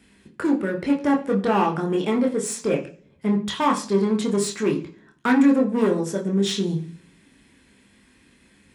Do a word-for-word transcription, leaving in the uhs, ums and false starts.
Cooper picked up the dog on the end of his stick and tossed it into the street under the wheels of the machine.